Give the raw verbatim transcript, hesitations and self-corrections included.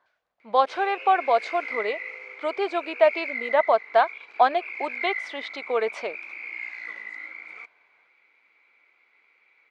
বছরের পর বছর ধরে প্রতিযোগিতাটির নিরাপত্তা অনেক উদ্বেগ সৃষ্টি করেছে।